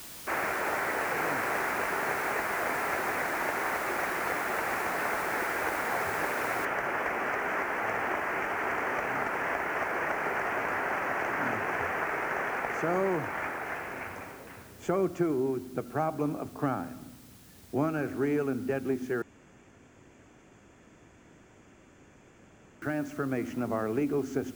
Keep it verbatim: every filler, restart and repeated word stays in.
So, so too, the problem of crime, one as real and deadly serious. Transformation of our legal system.